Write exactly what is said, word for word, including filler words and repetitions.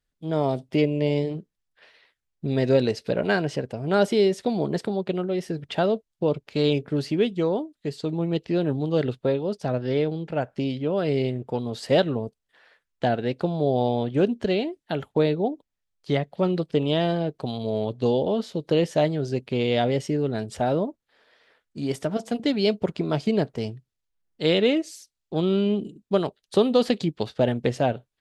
No, tienen... Me dueles, pero nada, no es cierto. No, sí, es común, es como que no lo hayas escuchado porque inclusive yo, que estoy muy metido en el mundo de los juegos, tardé un ratillo en conocerlo. Tardé como... Yo entré al juego ya cuando tenía como dos o tres años de que había sido lanzado y está bastante bien porque imagínate, eres un... Bueno, son dos equipos para empezar.